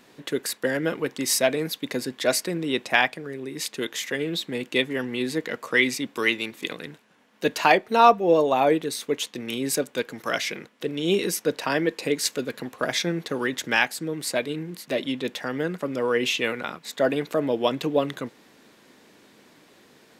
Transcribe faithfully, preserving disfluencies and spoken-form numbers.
To experiment with these settings because adjusting the attack and release to extremes may give your music a crazy breathing feeling. The type knob will allow you to switch the knees of the compression. The knee is the time it takes for the compression to reach maximum settings that you determine from the ratio knob, starting from a one to one compression.